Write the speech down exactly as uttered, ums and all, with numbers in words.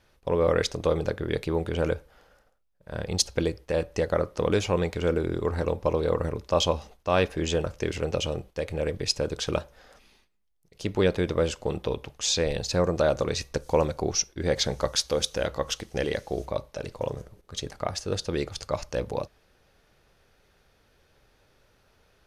polvioireiston toimintakyvyn ja kivun kysely, instabiliteettia kartoittava Lysholmin kysely, urheilun paluu ja urheilutaso tai fyysisen aktiivisuuden tason Teknerin pisteytyksellä. Kipu- ja tyytyväisyyskuntoutukseen seurantajat oli sitten kolme, kuusi, yhdeksän, kaksitoista ja kaksikymmentäneljä kuukautta, eli kolme, siitä kaksitoista viikosta kahteen vuoteen.